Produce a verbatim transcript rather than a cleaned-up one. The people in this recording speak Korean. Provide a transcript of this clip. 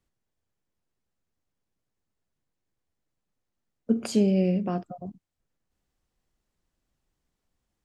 그치, 맞아.